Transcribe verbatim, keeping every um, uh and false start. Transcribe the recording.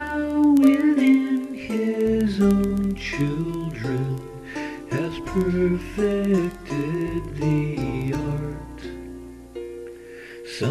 within his own children has perfected the art.